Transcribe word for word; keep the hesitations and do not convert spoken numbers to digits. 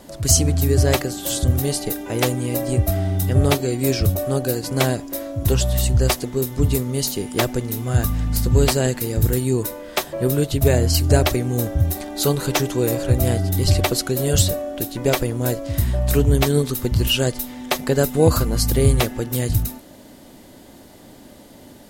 Спасибо тебе, зайка, что вместе, а я не один. Я многое вижу, многое знаю. То, что всегда с тобой будем вместе, я понимаю. С тобой, зайка, я в раю. Люблю тебя, я всегда пойму. Сон хочу твой охранять. Если подскользнешься, то тебя поймать. Трудную минуту поддержать. И когда плохо, настроение поднять.